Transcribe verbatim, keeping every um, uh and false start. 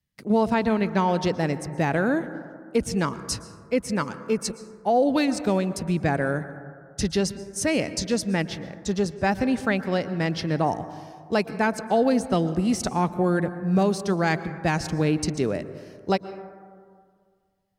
well, if I don't acknowledge it, then it's better. It's not. It's not. It's always going to be better to just say it, to just mention it, to just Bethany Frankel it and mention it all. Like, that's always the least awkward, most direct, best way to do it. Like,